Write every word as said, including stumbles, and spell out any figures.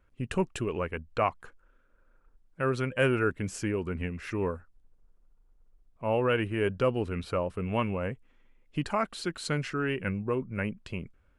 He took to it like a duck. There was an editor concealed in him, sure. Already he had doubled himself in one way. He talked sixth century and wrote nineteenth.